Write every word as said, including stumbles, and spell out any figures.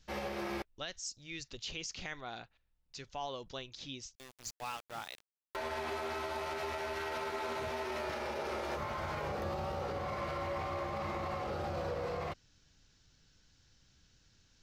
Let's use the chase camera to follow Blaine Keyes' wild ride.